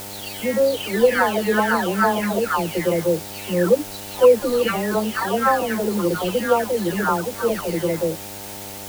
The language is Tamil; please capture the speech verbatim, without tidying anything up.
இது உயர்ந்த அளவிலான அலங்காரங்களை காட்டுகிறது. மேலும் கேஷ்மீர் வைரம் அலங்காரங்களின் ஒரு பகுதியாக இருந்ததாக கூறப்படுகிறது.